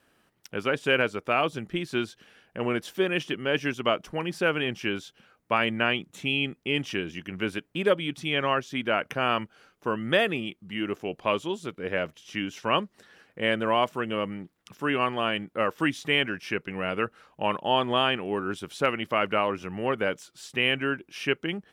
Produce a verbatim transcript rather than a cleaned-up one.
As I said, has a thousand pieces, and when it's finished, it measures about twenty-seven inches by nineteen inches. You can visit E W T N R C dot com for many beautiful puzzles that they have to choose from, and they're offering um, free online, or free standard shipping rather, on online orders of seventy-five dollars or more. That's standard shipping.